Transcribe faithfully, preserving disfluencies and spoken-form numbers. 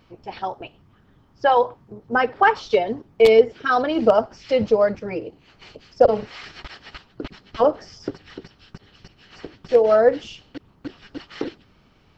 to help me. So my question is, how many books did George read? So books George